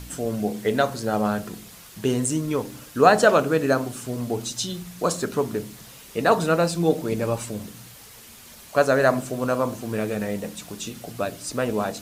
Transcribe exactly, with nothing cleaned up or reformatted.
fumbo ennaku zino abantu benzi nnyo. Lwaki abantu bendera mu fumbo? Kiki? What's the problem? Ennaku zino atasinga okwenda bafumbo. Kaza bera mu fumbo nava mu fumbo lagana naenda kikuki kubali. Simanyi lwaki.